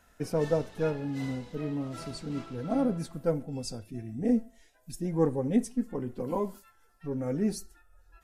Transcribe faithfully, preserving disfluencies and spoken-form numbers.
S-au dat chiar în prima sesiune plenară, discutăm cu măsafirii mei. Este Igor Volnițchi, politolog, jurnalist,